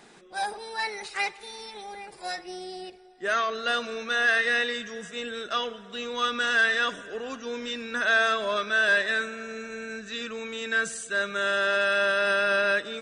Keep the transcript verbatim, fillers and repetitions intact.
وهو الحكيم الخبير يعلم ما يلج في الأرض وما يخرج منها وما ينزل من السماء